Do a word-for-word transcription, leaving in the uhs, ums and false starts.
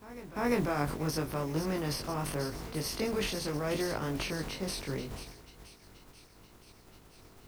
Hagenbach was a voluminous author, distinguished as a writer on church history.